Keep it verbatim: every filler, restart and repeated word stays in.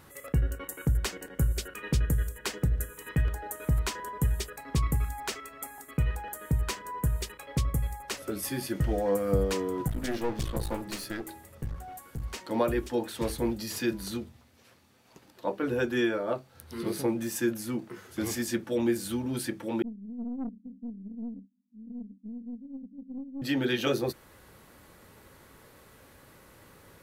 Celle-ci, c'est pour euh, tous les gens du soixante-dix-sept. Comme à l'époque, soixante-dix-sept Zou. Tu te rappelles Hadé, hein? soixante-dix-sept Zou. Celle-ci, c'est pour mes Zoulous, c'est pour mes... Je dis, mais les gens, ils sont...